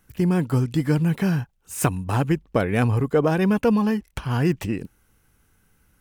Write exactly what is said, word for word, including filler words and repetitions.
पार्टीमा गल्ती गर्नाका सम्भावित परिणामहरूका बारेमा त मलाई थाहै थिएन।